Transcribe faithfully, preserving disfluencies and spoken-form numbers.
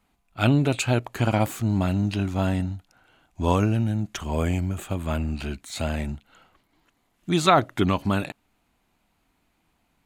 Anderthalb Karaffen Mandelwein wollen in Träume verwandelt sein. Wie sagte noch mein